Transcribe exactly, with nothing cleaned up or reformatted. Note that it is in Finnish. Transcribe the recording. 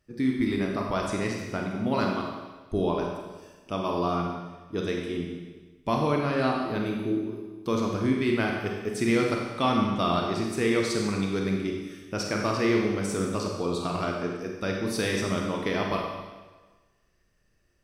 tyypillinen tapa, että siinä esitetään niin kuin molemmat puolet tavallaan jotenkin pahoina ja, ja niin kuin toisaalta hyvinä, että et siinä ei ota kantaa ja sitten se ei ole semmoinen niin jotenkin, tässäkään taas ei ole mun mielestä sellainen tasapuolisuusharha, että et, et, tai kun se ei sano, että no okei, okay,